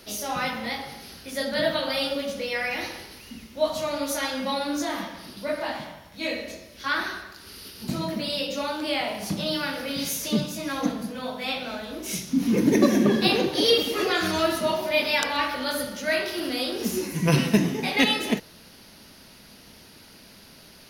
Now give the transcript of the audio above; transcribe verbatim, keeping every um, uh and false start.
So I admit, there's a bit of a language barrier. What's wrong with saying bonza, ripper, ute, huh? Talk about drongoes, anyone with any sense and knowledge know what that means. And everyone knows what flat out like a lizard drinking means. It means